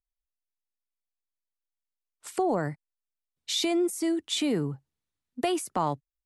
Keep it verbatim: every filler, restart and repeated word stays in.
four. Shin-Soo Choo, baseball